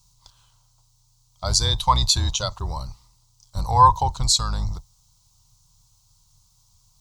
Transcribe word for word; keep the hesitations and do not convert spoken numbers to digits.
Isaiah twenty-two, chapter one, an oracle concerning the